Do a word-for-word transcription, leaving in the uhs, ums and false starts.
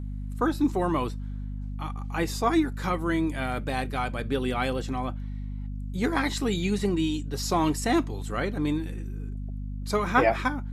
first and foremost, I saw you're covering uh, Bad Guy by Billie Eilish and all that. You're actually using the, the song samples, right? I mean, so how, yeah. how